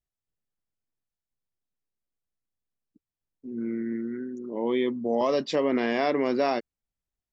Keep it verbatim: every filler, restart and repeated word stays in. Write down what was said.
हम्म, ओ ये बहुत अच्छा बना है यार, मजा आ